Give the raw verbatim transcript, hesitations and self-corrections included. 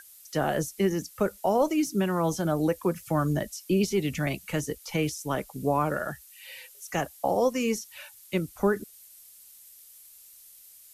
does is it's put all these minerals in a liquid form that's easy to drink because it tastes like water. It's got all these important